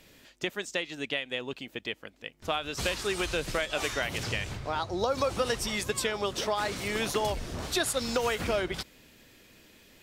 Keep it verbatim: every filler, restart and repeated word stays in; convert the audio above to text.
Different stages of the game, they're looking for different things. Times, especially with the threat of the Gragas gang. Well, low mobility is the term we'll try use, or just annoy Kobe.